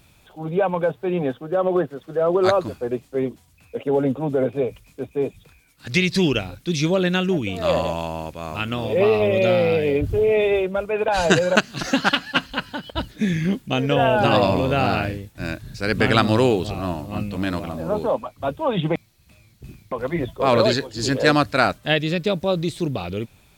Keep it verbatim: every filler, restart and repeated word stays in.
escludiamo Gasperini, escludiamo questo, escludiamo quell'altro, ecco. per, perché vuole includere se, se stesso. Addirittura tu ci vuole allenare lui? No, Paolo. Ah no, Paolo, dai. Sì, ma vedrai, vedrai. Ma no, dai. Paolo, dai. Eh, sarebbe ma clamoroso, no, no quantomeno no, clamoroso. Non so, ma, ma tu lo dici perché non capisco. Paolo, ti, ti sentiamo a tratti. Eh, ti sentiamo un po' disturbato.